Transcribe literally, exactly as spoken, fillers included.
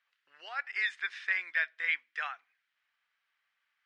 What is the thing that they've done?